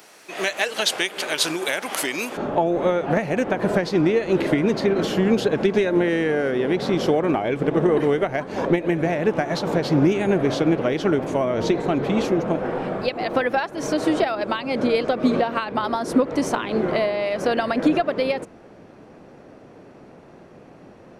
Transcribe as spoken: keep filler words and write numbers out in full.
Med al respekt, altså nu er du kvinde. Og øh, hvad er det, der kan fascinere en kvinde til at synes, at det der med, jeg vil ikke sige sorte negle, for det behøver du ikke at have, men, men hvad er det, der er så fascinerende ved sådan et racerløb, for, set fra en piges synspunkt? Jamen, for det første, så synes jeg jo, at mange af de ældre biler har et meget, meget smukt design. Så når man kigger på det, jeg